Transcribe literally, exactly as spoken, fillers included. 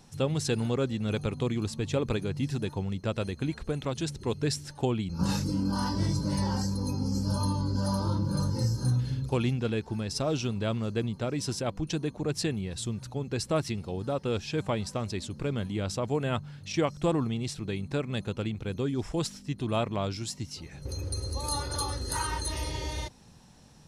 Stăm se numără din repertoriul special pregătit de comunitatea de Click pentru acest protest colind. Colindele cu mesaj îndeamnă demnitarii să se apuce de curățenie. Sunt contestați încă o dată șefa instanței supreme, Lia Savonea, și actualul ministru de interne, Cătălin Predoiu, fost titular la justiție.